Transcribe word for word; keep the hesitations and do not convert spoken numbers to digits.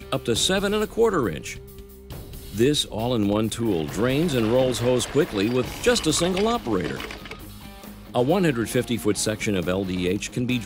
up to seven and a quarter inch. This all-in-one tool drains and rolls hose quickly with just a single operator. A one hundred fifty foot section of L D H can be